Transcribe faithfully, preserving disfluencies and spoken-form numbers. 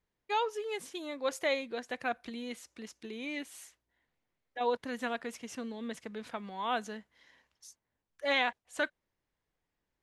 Legalzinho, assim, eu gostei. Gosto daquela Please, Please, Please. Da outra, ela que eu esqueci o nome, mas que é bem famosa. É, só